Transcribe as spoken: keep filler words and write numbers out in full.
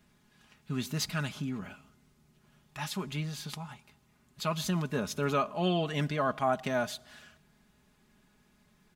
who is this kind of hero. That's what Jesus is like. So I'll just end with this. There's an old N P R podcast